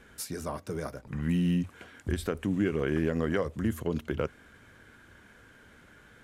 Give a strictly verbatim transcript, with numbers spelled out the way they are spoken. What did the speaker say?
gesagte werden. Wie ist das du wieder? Ja, blieb für uns bitte.